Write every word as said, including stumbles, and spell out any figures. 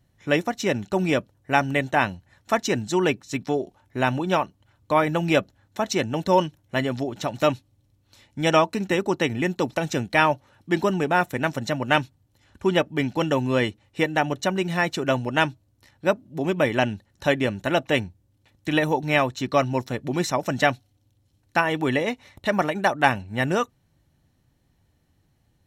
lấy phát triển công nghiệp làm nền tảng, phát triển du lịch, dịch vụ là mũi nhọn, coi nông nghiệp, phát triển nông thôn là nhiệm vụ trọng tâm. Nhờ đó, kinh tế của tỉnh liên tục tăng trưởng cao, bình quân mười ba phẩy năm phần trăm một năm. Thu nhập bình quân đầu người hiện đạt một trăm lẻ hai triệu đồng một năm, gấp bốn mươi bảy lần thời điểm tái lập tỉnh. Tỷ lệ hộ nghèo chỉ còn một phẩy bốn mươi sáu phần trăm. Tại buổi lễ, thay mặt lãnh đạo Đảng, Nhà nước,